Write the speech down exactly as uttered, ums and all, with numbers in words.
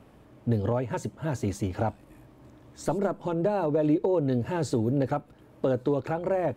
หนึ่งร้อยห้าสิบห้าซีซีครับสำหรับ Honda Vario หนึ่งห้าศูนย์นะครับเปิดตัวครั้งแรก